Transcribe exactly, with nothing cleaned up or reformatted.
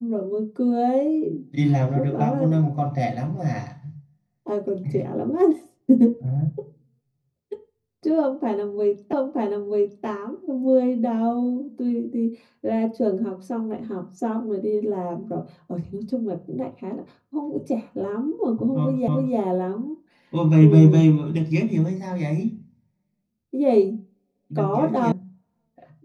Rồi buồn cười. Đi làm đâu được bao nhiêu năm còn trẻ lắm mà. À còn trẻ lắm á. À. Chứ không phải là mười, không phải là mười tám, mười đâu. Tôi đi ra trường học xong lại học xong rồi đi làm rồi. Ở thì nói chung là cũng đại khái là không có trẻ lắm mà cũng không có già, có già lắm. Ồ, vậy, vậy, vậy được giới thiệu hay sao vậy? Gì? Được có đâu.